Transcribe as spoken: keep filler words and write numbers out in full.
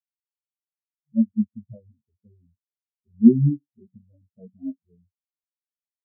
Once these components are fully removed, we can then take out the